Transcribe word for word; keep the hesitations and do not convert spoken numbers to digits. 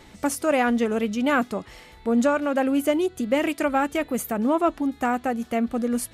Pastore Angelo Reginato. Buongiorno da Luisa Nitti, ben ritrovati a questa nuova puntata di Tempo dello Spirito.